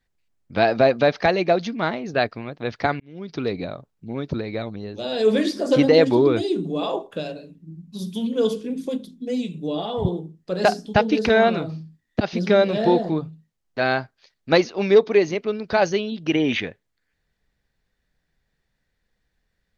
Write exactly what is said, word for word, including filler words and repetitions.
Vai, vai, vai ficar legal demais da conta. Vai ficar muito legal. Muito legal mesmo. Ah, eu vejo os Que casamentos ideia hoje tudo boa. meio igual, cara. Dos, dos meus primos foi tudo meio igual. Tá, Parece tá tudo a ficando. mesma. Tá Mesmo, ficando um é. pouco. Tá. Mas o meu, por exemplo, eu não casei em igreja.